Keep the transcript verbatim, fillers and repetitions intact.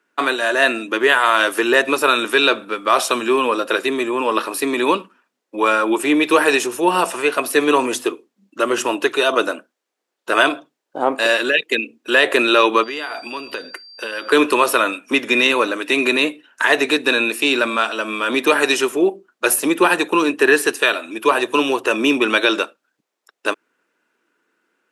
اعمل اعلان ببيع فيلات مثلا، الفيلا ب عشرة مليون ولا تلاتين مليون ولا خمسين مليون، وفي مية واحد يشوفوها ففي خمسين منهم يشتروا، ده مش منطقي ابدا. تمام. آه لكن لكن لو ببيع منتج آه قيمته مثلا مية جنيه ولا ميتين جنيه، عادي جدا ان في لما لما مية واحد يشوفوه، بس مية واحد يكونوا انترستد فعلا، مية واحد يكونوا مهتمين بالمجال ده.